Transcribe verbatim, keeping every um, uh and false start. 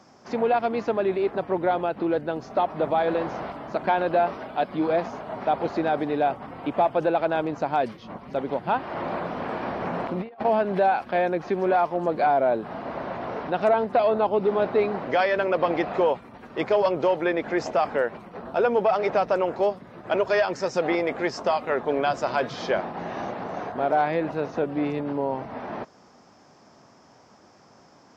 Simula kami sa maliliit na programa tulad ng Stop the Violence sa Canada at U S. Tapos sinabi nila, ipapadala ka namin sa Hajj. Sabi ko, ha? Hindi ako handa, kaya nagsimula akong mag-aral. Nakaraang taon ako dumating. Gaya ng nabanggit ko, ikaw ang doble ni Chris Tucker. Alam mo ba ang itatanong ko? Ano kaya ang sasabihin ni Chris Tucker kung nasa Hajj siya? Marahil sasabihin mo,